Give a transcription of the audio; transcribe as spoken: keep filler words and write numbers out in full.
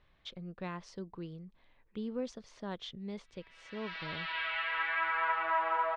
and grass so green, rivers of such mystic silver.